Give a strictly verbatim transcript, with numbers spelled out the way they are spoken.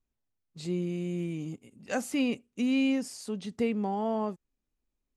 De, assim, isso, de ter imóvel.